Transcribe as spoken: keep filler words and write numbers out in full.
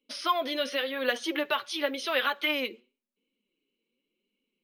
Sang, Dino sérieux, la cible est partie, la mission est ratée.